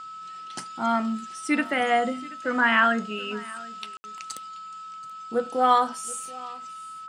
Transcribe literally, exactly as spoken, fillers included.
Um, Sudafed for my allergies. Lip gloss.